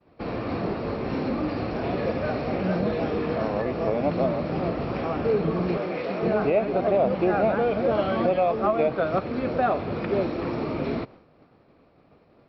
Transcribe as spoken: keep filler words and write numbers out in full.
Yeah, that's it. Excuse me. No, no, okay. I'll give you a belt.